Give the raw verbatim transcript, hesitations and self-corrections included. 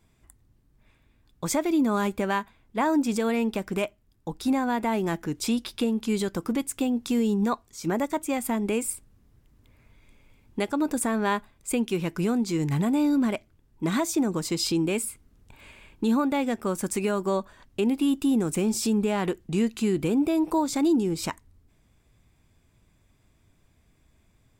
おしゃべりのお相手はラウンジ常連客で沖縄大学地域研究所特別研究員の島田克也さんです。中本さんはせんきゅうひゃくよんじゅうななねん生まれ、那覇市のご出身です。日本大学を卒業後、エヌディーティー の前身である琉球電電公社に入社。